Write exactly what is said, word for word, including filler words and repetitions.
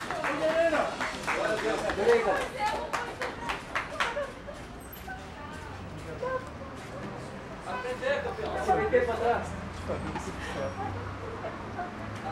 Aprender, campeão. Aprender pra trás.